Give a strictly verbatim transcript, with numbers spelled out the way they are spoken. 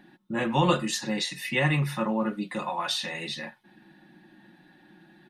Wy wolle ús reservearring foar oare wike ôfseize.